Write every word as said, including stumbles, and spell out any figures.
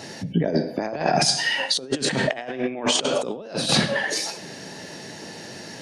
You guys are badass. So they just kept adding more stuff to the list.